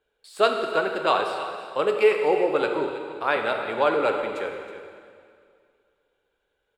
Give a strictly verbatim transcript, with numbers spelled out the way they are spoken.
సంత్ కనకదాస్ ఒనకే ఓబవ్వలకు ఆయన నివాళులర్పించారు.